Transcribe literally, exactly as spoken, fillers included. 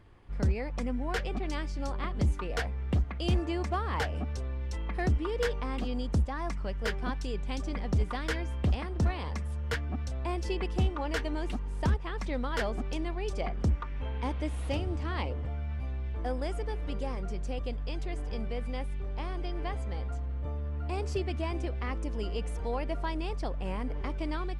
career in a more international atmosphere. In Dubai, her beauty and unique style quickly caught the attention of designers and brands, and she became one of the most sought-after models in the region. At the same time, Elizabeth began to take an interest in business and investment, and she began to actively explore the financial and economic